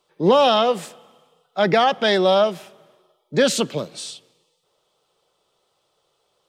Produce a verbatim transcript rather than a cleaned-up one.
Love, agape love, disciplines.